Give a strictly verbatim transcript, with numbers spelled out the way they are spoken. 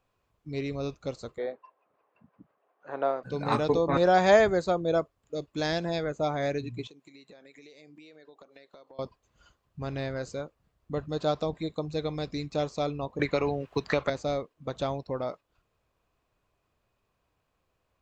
मेरी मदद कर सके, है ना। तो मेरा आपको तो कौन मेरा है वैसा, मेरा प्लान है वैसा हायर एजुकेशन के लिए जाने के लिए, एमबीए मेरे को करने का बहुत मन है वैसा। बट मैं चाहता हूँ कि कम से कम मैं तीन चार साल नौकरी करूँ, खुद का पैसा बचाऊँ थोड़ा।